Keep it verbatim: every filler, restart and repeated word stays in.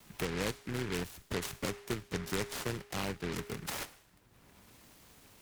directly with perspective projection algorithms.